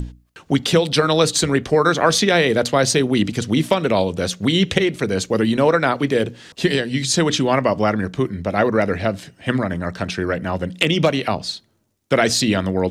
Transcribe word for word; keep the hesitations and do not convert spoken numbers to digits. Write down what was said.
We killed journalists and reporters. Our C I A, that's why I say we, because we funded all of this. We paid for this, whether you know it or not, we did. You, you can say what you want about Vladimir Putin, but I would rather have him running our country right now than anybody else that I see on the world